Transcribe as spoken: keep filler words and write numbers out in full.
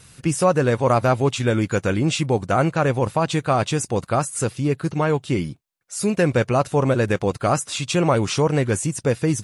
Episoadele vor avea vocile lui Cătălin și Bogdan care vor face ca acest podcast să fie cât mai ok. Suntem pe platformele de podcast și cel mai ușor ne găsiți pe Facebook.